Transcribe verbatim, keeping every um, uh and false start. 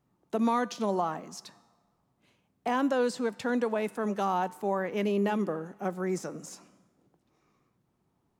the marginalized, and those who have turned away from God for any number of reasons.